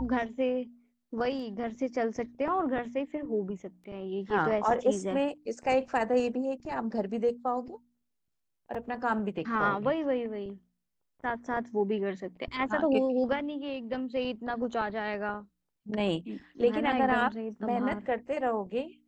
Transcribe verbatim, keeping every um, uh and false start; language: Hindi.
घर से वही घर से चल सकते हैं और घर से फिर हो भी सकते हैं ये ये हाँ, तो ऐसी और चीज है। इसमें इसका एक फायदा ये भी है कि आप घर भी देख पाओगे और अपना काम भी देख हाँ पाओगे। वही वही वही साथ साथ वो भी कर सकते हैं। ऐसा हाँ तो हो, क्योंकि होगा नहीं कि एकदम से इतना कुछ आ जाएगा, नहीं, है लेकिन ना, अगर एकदम आप से इतना मेहनत बाहर। करते रहोगे